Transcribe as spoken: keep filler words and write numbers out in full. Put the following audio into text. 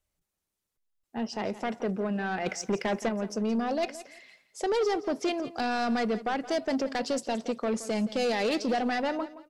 Așa, e foarte bună explicația. Mulțumim, Alex. Să mergem puțin uh, mai departe, pentru că acest articol se încheie aici, dar mai avem